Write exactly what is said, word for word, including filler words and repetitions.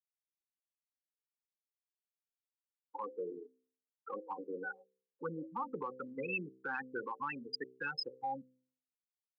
When you talk about the main factor behind the success of home